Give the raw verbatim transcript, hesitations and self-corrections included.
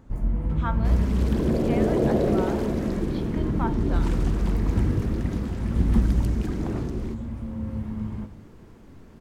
hammer, carrot halwa, chicken pasta.